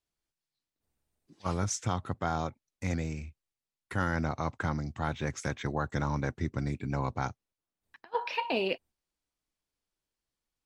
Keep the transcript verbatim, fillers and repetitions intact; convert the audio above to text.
Well, let's talk about any current or upcoming projects that you're working on that people need to know about. Okay.